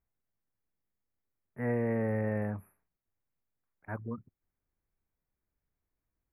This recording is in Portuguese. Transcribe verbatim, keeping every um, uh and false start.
É... Agora,